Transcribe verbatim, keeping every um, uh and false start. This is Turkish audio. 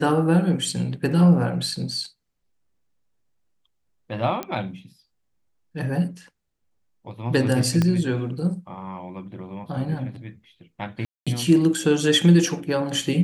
Bedava vermemişsiniz. Bedava vermişsiniz. Bedava mı vermişiz? Evet. O zaman Bedelsiz sözleşmesi yazıyor bitmiş. burada. Aa, olabilir, o zaman Aynen. sözleşmesi bitmiştir. Ben pek bilmiyorum İki ki. yıllık sözleşme de çok yanlış değil